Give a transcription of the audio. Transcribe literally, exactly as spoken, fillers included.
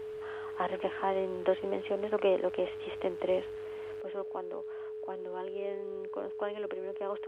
a reflejar en dos dimensiones lo que lo que existe en tres. Por eso cuando cuando alguien conozco a alguien, lo primero que hago es